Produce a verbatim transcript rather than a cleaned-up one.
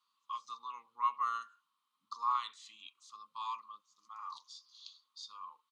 of the little rubber glide feet for the bottom of the mouth. So